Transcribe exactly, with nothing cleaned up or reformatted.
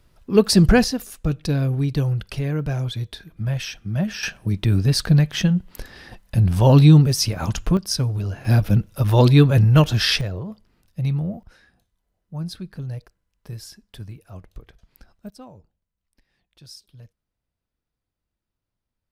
Looks impressive, but uh, we don't care about it. Mesh, mesh, we do this connection. And volume is the output, so we'll have an, a volume and not a shell anymore once we connect this to the output. That's all. Just let